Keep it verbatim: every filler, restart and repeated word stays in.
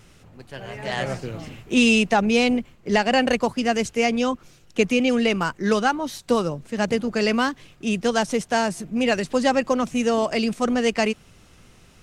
Muchas gracias. Y también la gran recogida de este año, que tiene un lema, lo damos todo. Fíjate tú qué lema, y todas estas... Mira, después de haber conocido el informe de Caridad